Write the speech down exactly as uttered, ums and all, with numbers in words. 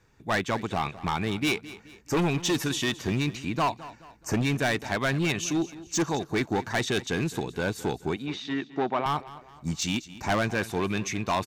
外交部长马内列总统致辞时曾经提到，曾经在台湾念书之后回国开设诊所的索国医师波波拉，以及台湾在所罗门群岛